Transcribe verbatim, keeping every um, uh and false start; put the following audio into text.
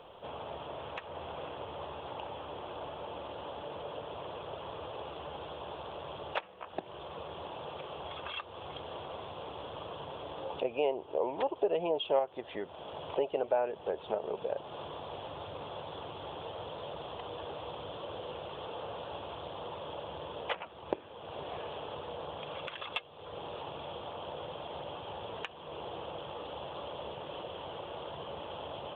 Again, a little bit of hand shock if you're thinking about it, but it's not real bad.